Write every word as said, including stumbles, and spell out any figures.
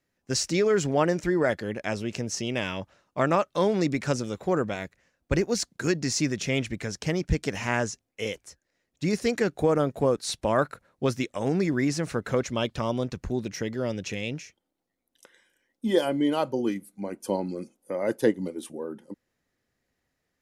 The Steelers' one and three record, as we can see now, are not only because of the quarterback, but it was good to see the change because Kenny Pickett has it. Do you think a quote-unquote spark was the only reason for Coach Mike Tomlin to pull the trigger on the change? Yeah, I mean, I believe Mike Tomlin. Uh, I take him at his word.